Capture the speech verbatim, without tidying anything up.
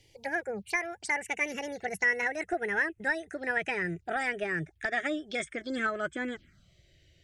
دهوکو شارو شارو شکانی هریمی کردستان لهولی کوبنوا دوای کوبنوا کیان رایان گیاند قدغی گشتکردنی هاولاتیانی